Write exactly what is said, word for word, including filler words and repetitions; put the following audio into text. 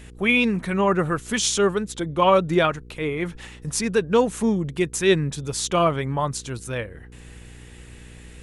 Queen can order her fish servants to guard the outer cave and see that no food gets in to the starving monsters there.